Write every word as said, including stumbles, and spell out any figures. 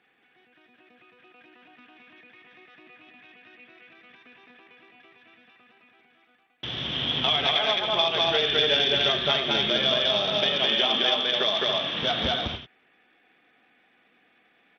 Alright, I got my product ready to start tightening. They are, uh, on job down there.